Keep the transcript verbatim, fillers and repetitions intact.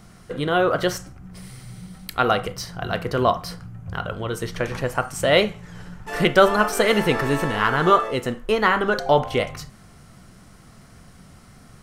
But, you know, I just... I like it. I like it a lot. Now then, what does this treasure chest have to say? It doesn't have to say anything, because it's an inanimate, it's an inanimate object.